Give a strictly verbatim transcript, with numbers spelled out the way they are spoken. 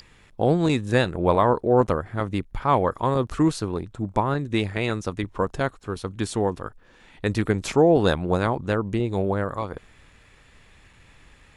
Only then will our order have the power unobtrusively to bind the hands of the protectors of disorder, and to control them without their being aware of it.